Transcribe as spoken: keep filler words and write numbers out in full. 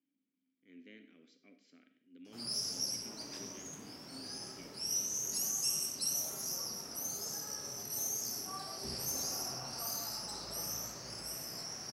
And then I was outside. The morning